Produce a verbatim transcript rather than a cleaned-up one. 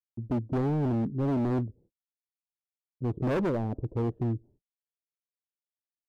began and really made this mobile application